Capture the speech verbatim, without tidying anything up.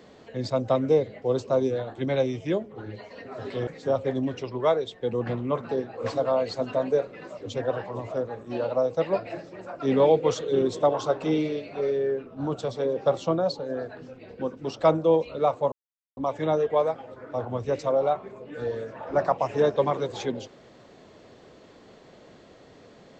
en Santander por esta primera edición, que se hace en muchos lugares, pero en el norte que se haga en Santander, pues hay que reconocer y agradecerlo. Y luego pues eh, estamos aquí eh, muchas eh, personas eh, bueno, buscando la formación adecuada para, como decía Chabela, eh, la capacidad de tomar decisiones.